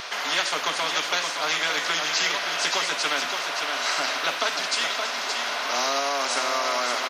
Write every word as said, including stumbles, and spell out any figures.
Hier, sur la conférence de presse, arrivé avec l'œil du tigre, c'est quoi cette semaine? La patte du tigre. Ah, ça...